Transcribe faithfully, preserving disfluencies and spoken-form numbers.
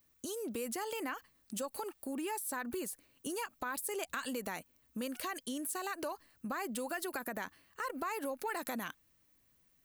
ᱤᱧ ᱵᱮᱡᱟᱨ ᱞᱮᱱᱟ ᱡᱚᱠᱷᱚᱱ ᱠᱩᱨᱤᱭᱟᱨ ᱥᱟᱨᱵᱷᱤᱥ ᱤᱧᱟᱹᱜ ᱯᱟᱨᱥᱮᱞᱮ ᱟᱫ ᱞᱮᱫᱟᱭ ᱢᱮᱱᱠᱷᱟᱱ ᱤᱧ ᱥᱟᱞᱟᱜ ᱫᱚ ᱵᱟᱭ ᱡᱳᱜᱟᱡᱳᱜ ᱟᱠᱟᱫᱟ ᱟᱨ ᱵᱟᱭ ᱨᱚᱯᱚᱲ ᱟᱠᱟᱱᱟ ᱾